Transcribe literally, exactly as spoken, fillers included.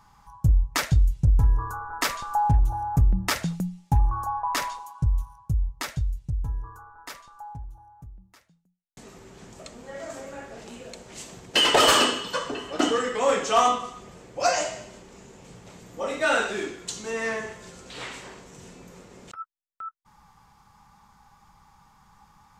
Where are you going, chum? What? What are you gonna do? Man.